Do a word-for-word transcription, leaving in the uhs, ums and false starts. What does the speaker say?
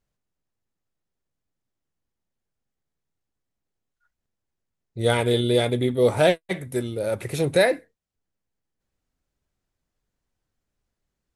يعني اللي يعني بيبقوا هاكد الابلكيشن بتاعي.